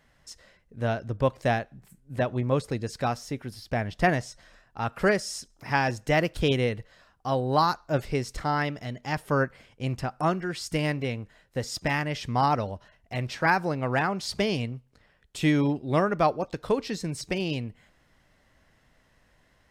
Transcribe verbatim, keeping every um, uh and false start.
the the book that that we mostly discuss, Secrets of Spanish Tennis, uh, Chris has dedicated a lot of his time and effort into understanding the Spanish model and traveling around Spain to learn about what the coaches in Spain